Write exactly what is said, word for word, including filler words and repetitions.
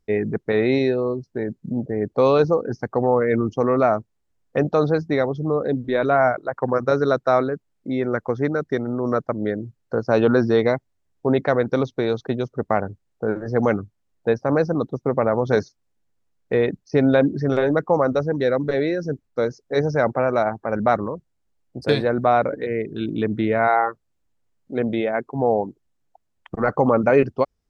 eh, de pedidos, de, de todo eso, está como en un solo lado. Entonces, digamos, uno envía la, la comanda desde la tablet y en la cocina tienen una también. Entonces a ellos les llega únicamente los pedidos que ellos preparan. Entonces dicen, bueno, de esta mesa nosotros preparamos eso. Eh, si en la, si en la misma comanda se enviaron bebidas, entonces esas se van para la, para el bar, ¿no? Entonces Sí, ya el bar eh, le envía, le envía como una comanda virtual